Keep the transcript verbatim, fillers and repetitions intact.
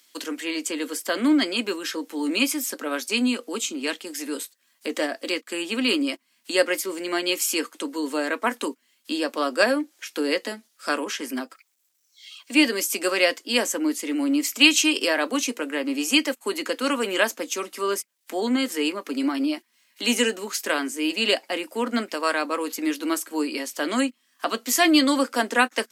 Утром прилетели в Астану, на небе вышел полумесяц в сопровождении очень ярких звезд. Это редкое явление. Я обратил внимание всех, кто был в аэропорту, и я полагаю, что это хороший знак. Ведомости говорят и о самой церемонии встречи, и о рабочей программе визита, в ходе которого не раз подчеркивалось полное взаимопонимание. Лидеры двух стран заявили о рекордном товарообороте между Москвой и Астаной, о подписании новых контрактов